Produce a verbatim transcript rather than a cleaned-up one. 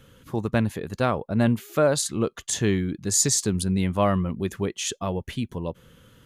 for the benefit of the doubt, and then first look to the systems and the environment with which our people are.